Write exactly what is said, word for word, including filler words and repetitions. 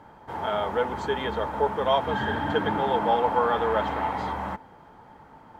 Uh, Redwood City is our corporate office and typical of all of our other restaurants.